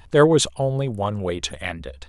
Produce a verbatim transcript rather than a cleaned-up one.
There was only one way to end it.